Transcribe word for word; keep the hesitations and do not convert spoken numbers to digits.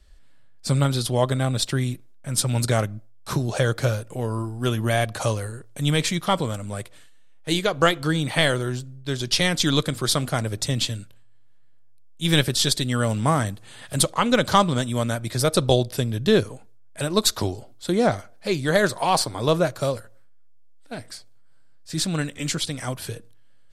Sometimes it's walking down the street and someone's got a cool haircut or really rad color, and you make sure you compliment them. Like, hey, you got bright green hair. There's there's a chance you're looking for some kind of attention, even if it's just in your own mind. And so I'm going to compliment you on that because that's a bold thing to do, and it looks cool. So yeah, hey, your hair's awesome. I love that color. Thanks. See someone in an interesting outfit.